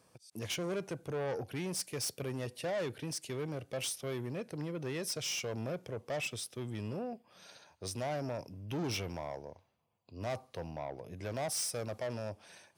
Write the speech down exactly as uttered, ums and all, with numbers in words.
Якщо говорити про українське сприйняття і український вимір Першої світової війни, то мені видається, що ми про Першу світову війну знаємо дуже мало, надто мало. І для нас це, напевно,